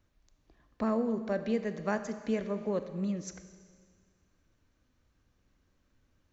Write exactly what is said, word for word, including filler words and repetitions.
Паул Победа двадцать первый год, Минск.